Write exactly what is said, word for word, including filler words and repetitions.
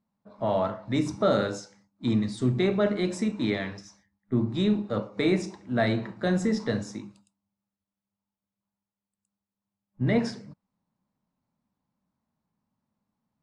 or disperse in suitable excipients to give a paste-like consistency. Next,